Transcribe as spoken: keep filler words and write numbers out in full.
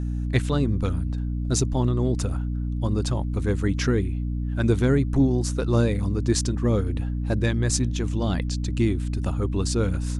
A flame burned, as upon an altar, on the top of every tree, and the very pools that lay on the distant road had their message of light to give to the hopeless earth.